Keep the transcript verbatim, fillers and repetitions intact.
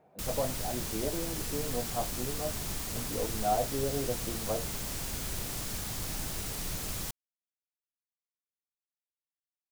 Ich habe auch nicht alle Serien gesehen, nur ein paar Filme und die Originalserie, deswegen weiß ich